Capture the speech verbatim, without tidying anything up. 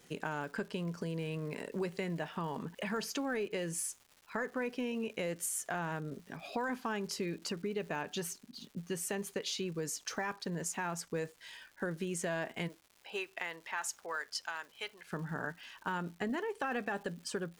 uh, cooking, cleaning within the home. Her story is heartbreaking. It's um, horrifying to to read about, just the sense that she was trapped in this house with her visa and and passport um, hidden from her. Um, and then I thought about the sort of